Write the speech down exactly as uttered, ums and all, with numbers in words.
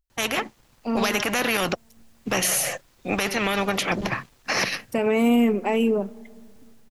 حاجة، وبعد امم. كده الرياضة. بس بقية المواد ما كنتش بحبها. تمام، ايوه.